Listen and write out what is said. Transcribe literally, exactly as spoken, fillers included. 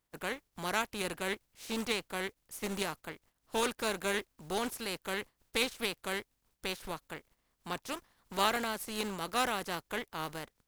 மராட்டியர்கள், ஷிண்டேக்கள், சிந்தியாக்கள், ஹோல்கர்கள், போன்ஸ்லேக்கள், பேஷ்வேக்கள், பேஷ்வாக்கள் மற்றும் வாரணாசியின் மகாராஜாக்கள் ஆவர்.